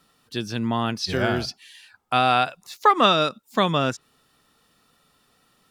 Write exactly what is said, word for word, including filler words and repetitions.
Dungeons and Monsters. Yeah. Uh, from a from a